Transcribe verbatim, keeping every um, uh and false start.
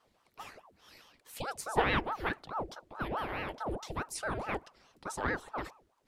viel zu sagen hat und eine hohe Motivation hat, das auch nach